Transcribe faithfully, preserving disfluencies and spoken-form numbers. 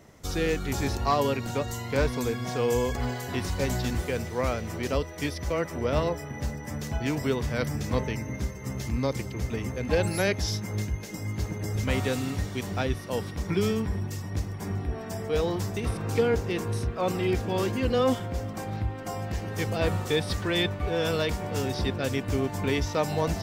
Say this is our gasoline, so this engine can run. Without this card, well, you will have nothing, nothing to play. And then next, Maiden with Eyes of Blue. Well, this card it's only for, you know, if I'm desperate, uh, like, oh shit, I need to play someone.